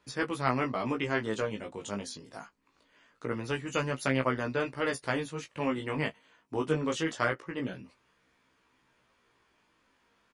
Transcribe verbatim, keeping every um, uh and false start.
세부 사항을 마무리할 예정이라고 전했습니다. 그러면서 휴전 협상에 관련된 팔레스타인 소식통을 인용해 모든 것이 잘 풀리면